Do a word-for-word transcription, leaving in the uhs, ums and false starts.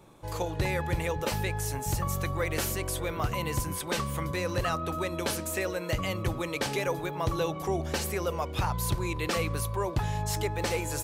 Cold air, inhale the fix, and since the grade of six, where my innocence went from bailing out the windows, exhaling the endo in the ghetto with my little crew, stealing my pop's weed and neighbors brew, skipping days of